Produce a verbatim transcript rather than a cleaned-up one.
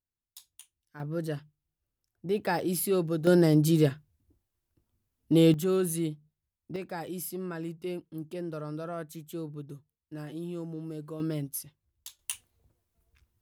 Abuja, dịka isi obodo Naịjirịa, na-eje ozi dịka isi mmalite nke ndọrọndọrọ ọchịchị obodo na ihe omume gọọmentị.